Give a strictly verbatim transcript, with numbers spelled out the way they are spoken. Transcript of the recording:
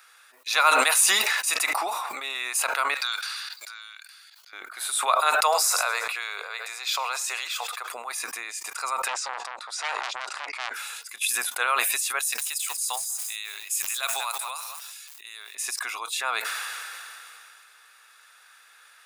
Gérald, merci. C'était court, mais ça permet de, de, de, que ce soit intense avec, euh, avec des échanges assez riches. En tout cas, pour moi, c'était très intéressant d'entendre tout ça. Et je noterai que, ce que tu disais tout à l'heure, les festivals, c'est une question de sens et, euh, et c'est des laboratoires. Et, euh, et c'est ce que je retiens avec...